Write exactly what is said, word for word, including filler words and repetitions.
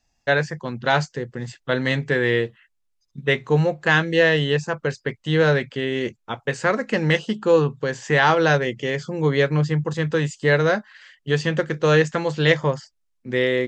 dar ese contraste principalmente de, de cómo cambia y esa perspectiva de que a pesar de que en México pues se habla de que es un gobierno cien por ciento de izquierda, yo siento que todavía estamos lejos